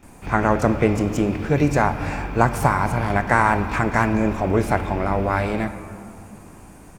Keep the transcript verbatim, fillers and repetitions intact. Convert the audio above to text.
ทางเราจำเป็นจริงๆเพื่อที่จะรักษาสถานการณ์ทางการเงินของบริษัทของเราไว้นะ